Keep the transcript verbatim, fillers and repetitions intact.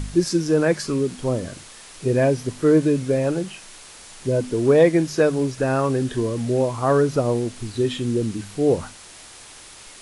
This is an excellent plan. It has the further advantage that the wagon settles down into a more horizontal position than before.